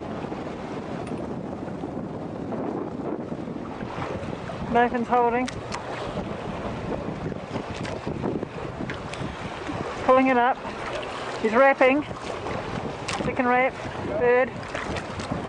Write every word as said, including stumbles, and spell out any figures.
Nathan's holding. Pulling it up. He's wrapping. Second wrap. Third.